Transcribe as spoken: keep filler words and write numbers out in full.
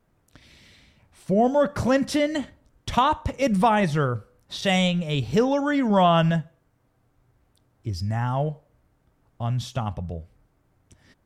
Former Clinton top advisor saying a Hillary run is now unstoppable.